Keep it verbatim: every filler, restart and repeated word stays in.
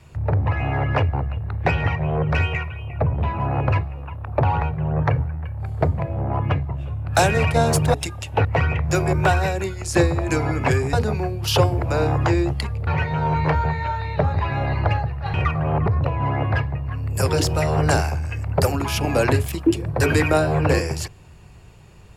Statique de mes manies et de mes de mon champ magnétique. Ne reste pas là dans le champ maléfique de mes malaises.